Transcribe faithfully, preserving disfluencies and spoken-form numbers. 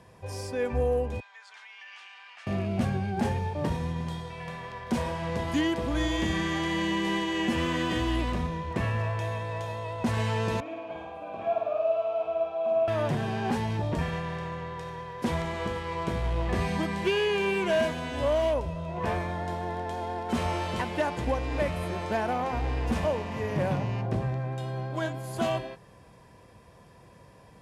Same old misery, deeply but beautiful, and that's what makes it better. Oh yeah, when some